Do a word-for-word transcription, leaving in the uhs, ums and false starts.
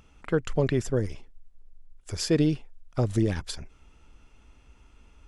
Chapter twenty-three. The City of the Absent.